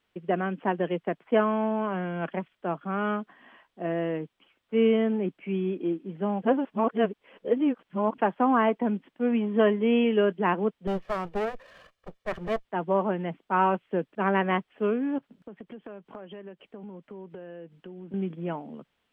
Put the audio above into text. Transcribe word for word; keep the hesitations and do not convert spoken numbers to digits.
évidemment une salle de réception, un restaurant, euh, piscine, et puis et, ils ont de toute façon à être un petit peu isolés là, de la route deux cent deux pour permettre d'avoir un espace dans la nature. Ça, c'est plus un projet là, qui tourne autour de douze millions. Là.